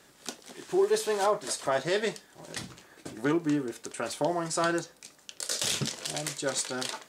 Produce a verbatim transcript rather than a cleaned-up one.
We pull this thing out, it's quite heavy. It will be with the transformer inside it. And just uh,